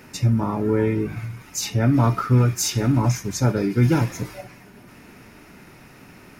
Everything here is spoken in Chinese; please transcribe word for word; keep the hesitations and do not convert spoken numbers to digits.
前麻为前麻科前麻属下的一个亚种。